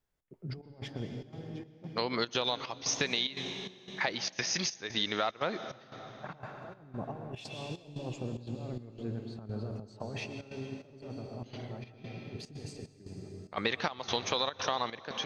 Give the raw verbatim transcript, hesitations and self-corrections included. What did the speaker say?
Cumhurbaşkanı ilan edecek. Oğlum Öcalan hapiste neyi? Ha istesin istediğini verme. Ama al işte abi ondan sonra biz vermiyoruz dedim sana zaten savaş ilan edecekler zaten arkadaş hepsi destekliyor. Amerika ama sonuç olarak şu an Amerika